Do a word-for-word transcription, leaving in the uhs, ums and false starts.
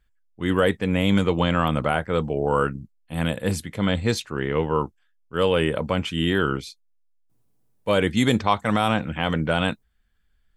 We write the name of the winner on the back of the board, and it has become a history over really a bunch of years. But if you've been talking about it and haven't done it,